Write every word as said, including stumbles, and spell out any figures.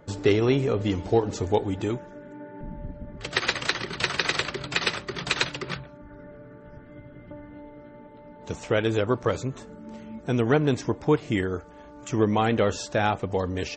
daily of the importance of what we do. The threat is ever present, and the remnants were put here to remind our staff of our mission.